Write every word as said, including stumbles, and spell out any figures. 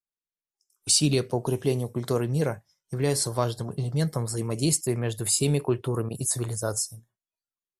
Усилия по укреплению культуры мира являются важным элементом взаимодействия между всеми культурами и цивилизациями.